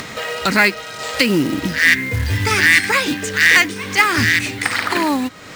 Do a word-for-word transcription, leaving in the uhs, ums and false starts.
right thing. That's right, a duck. Oh.